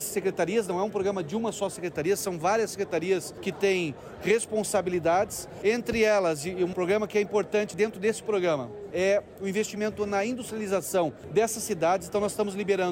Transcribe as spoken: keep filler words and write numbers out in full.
secretarias, não é um programa de uma só secretaria, são várias secretarias que têm responsabilidades. Entre elas, e um programa que é importante dentro desse programa, é o investimento na industrialização dessas cidades. Então nós estamos liberando